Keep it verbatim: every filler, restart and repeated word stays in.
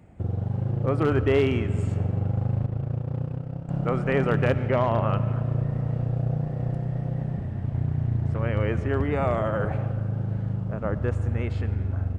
Those were the days. Those days are dead and gone. So anyways, here we are at our destination.